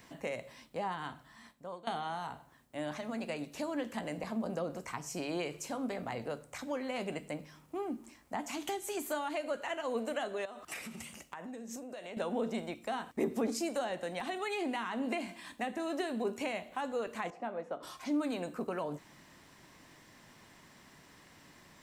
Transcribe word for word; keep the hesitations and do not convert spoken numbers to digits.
야, 너가 할머니가 이 캐운을 타는데 한번 너도 다시 체험배 말고 타볼래? 그랬더니 음, 나 잘 탈 수 있어 하고 따라오더라고요. 근데 앉는 순간에 넘어지니까 몇 번 시도하더니 할머니 나 안 돼, 나 도저히 못해 하고 다시 가면서 할머니는 그걸